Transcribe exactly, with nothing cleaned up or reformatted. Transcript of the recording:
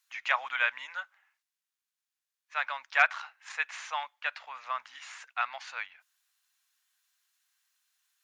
du carreau de la mine, cinquante-quatre sept cent quatre-vingt-dix à Manseuil.